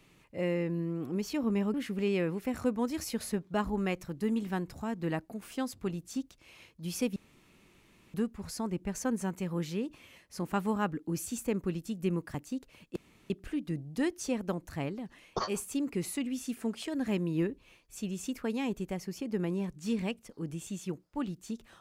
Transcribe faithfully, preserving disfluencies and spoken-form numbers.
Euh, Monsieur Romero, je voulais vous faire rebondir sur ce baromètre deux mille vingt-trois de la confiance politique du C E V I. deux pour cent des personnes interrogées sont favorables au système politique démocratique et plus de deux tiers d'entre elles estiment que celui-ci fonctionnerait mieux si les citoyens étaient associés de manière directe aux décisions politiques